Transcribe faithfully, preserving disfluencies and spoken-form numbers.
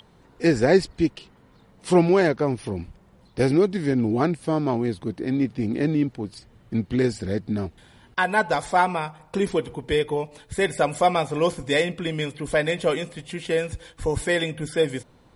As I speak, from where I come from, there's not even one farmer who has got anything, any imports in place right now. Another farmer, Clifford Kupeko, said some farmers lost their implements to financial institutions for failing to service.